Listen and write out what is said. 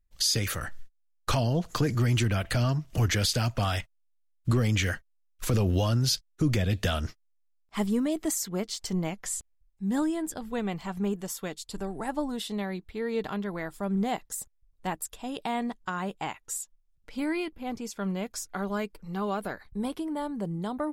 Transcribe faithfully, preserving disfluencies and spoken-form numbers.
safer. Call, click Grainger dot com, or just stop by. Grainger, for the ones who get it done. Have you made the switch to Knix? Millions of women have made the switch to the revolutionary period underwear from Knix. That's K N I X. Period panties from Knix are like no other, making them the number